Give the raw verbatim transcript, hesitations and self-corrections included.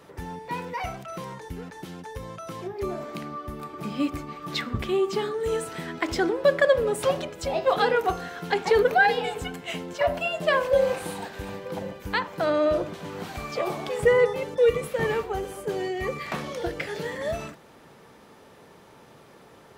Evet, çok heyecanlıyız. Açalım bakalım nasıl gidecek bu araba. Açalım anneciğim. Çok heyecanlıyız. Aa, çok güzel bir polis arabası. Bakalım.